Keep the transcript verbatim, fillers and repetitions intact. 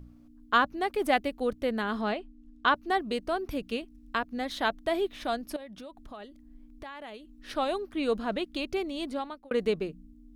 আপনাকে যাতে করতে না হয়, আপনার বেতন থেকে আপনার সাপ্তাহিক সঞ্চয়ের যোগফল তারাই স্বয়ংক্রিয়ভাবে কেটে নিয়ে জমা করে দেবে।